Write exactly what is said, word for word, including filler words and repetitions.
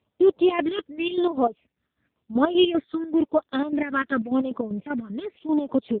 त्यो ट्याब्लेट निल्नुहोस्। मैले यो सुँगुरको आन्द्राबाट बनेको हुन्छ भन्ने सुनेको छु।